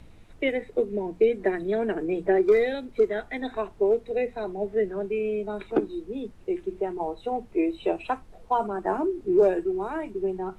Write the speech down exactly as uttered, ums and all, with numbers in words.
Pérez augmenté d'année en année. D'ailleurs, c'est dans un rapport tout récemment venant des Nations Unies qui fait mention que sur chaque trois madames, worldwide, il y a